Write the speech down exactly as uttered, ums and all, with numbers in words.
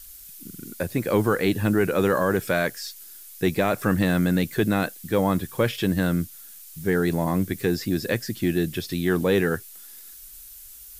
I think, over eight hundred other artifacts they got from him, and they could not go on to question him very long because he was executed just a year later.